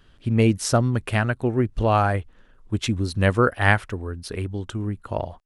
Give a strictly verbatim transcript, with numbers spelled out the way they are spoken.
He made some mechanical reply which he was never afterwards able to recall.